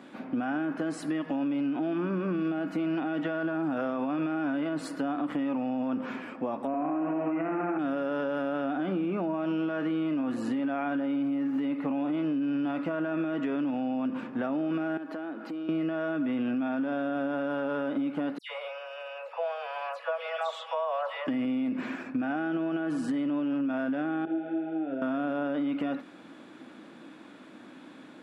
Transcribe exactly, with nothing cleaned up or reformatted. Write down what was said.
ما تسبق من أمة أجلها وما يستأخرون وقالوا يا أيها الذي نزل عليه الذكر إنك لمجنون لو ما تأتينا بالملائكة إن كنت من الصادقين ما ننزل الملائكة